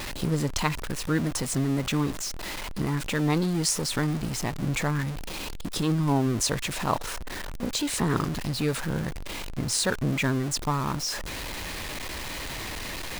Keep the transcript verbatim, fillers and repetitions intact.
He was attacked with rheumatism in the joints, and after many useless remedies had been tried, he came home in search of health, which he found, as you have heard, in certain German spas.